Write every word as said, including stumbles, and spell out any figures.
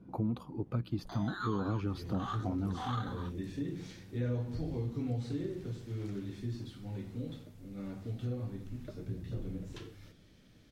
contre au Pakistan et au Rajasthan en Inde. Les faits. Et alors pour euh, commencer, parce que les faits c'est souvent les comptes, on a un compteur avec nous qui s'appelle Pierre de Metz.